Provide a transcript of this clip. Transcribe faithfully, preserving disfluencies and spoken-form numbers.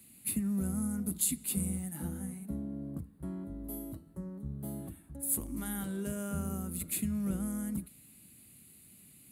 You can run, but you can't hide from my love. You can run. You